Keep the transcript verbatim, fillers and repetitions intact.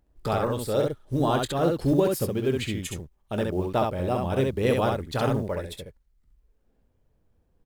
કારણોસર, હું આજકાલ ખૂબ જ સંવેદનશીલ છું અને બોલતા પહેલા મારે બે વાર વિચારવું પડે છે.